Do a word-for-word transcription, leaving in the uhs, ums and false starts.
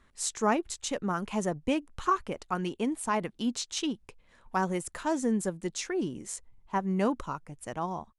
Striped Chipmunk has a big pocket on the inside of each cheek, while his cousins of the trees have no pockets at all.